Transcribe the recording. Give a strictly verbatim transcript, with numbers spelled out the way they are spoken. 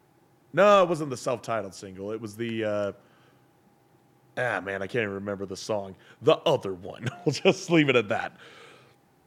No, it wasn't the self-titled single. It was the, uh, ah, man, I can't even remember the song. The other one. We'll just leave it at that.